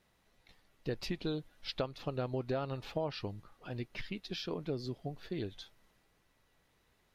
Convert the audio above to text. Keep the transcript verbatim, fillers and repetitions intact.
Der Titel stammt von der modernen Forschung, eine kritische Untersuchung fehlt.